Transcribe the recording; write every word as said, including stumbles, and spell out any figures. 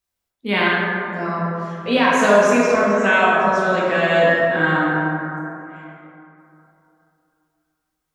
Yeah, no. But yeah, so see Storms is out, it feels really good, um